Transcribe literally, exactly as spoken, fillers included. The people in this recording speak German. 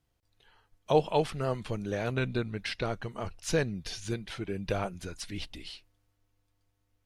Auch Aufnahmen von Lernenden mit starkem Akzent sind für den Datensatz wichtig.